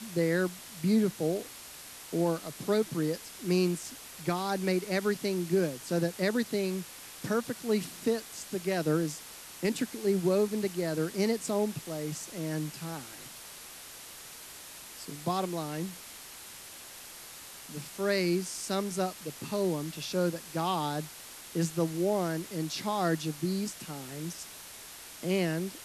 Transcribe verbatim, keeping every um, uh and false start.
there, beautiful or appropriate, means God made everything good, so that everything perfectly fits together, is intricately woven together in its own place and time. So bottom line, the phrase sums up the poem to show that God is the one in charge of these times, and